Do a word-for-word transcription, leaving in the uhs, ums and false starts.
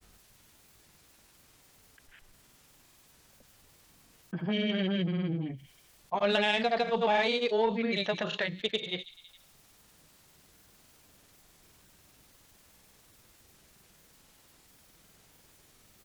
हम्म, और लगाएगा तो भाई वो भी नहीं था उस टाइम पे।